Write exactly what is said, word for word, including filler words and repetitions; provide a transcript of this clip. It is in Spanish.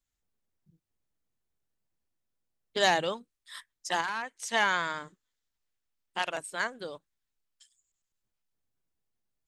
Claro. Chacha, arrasando.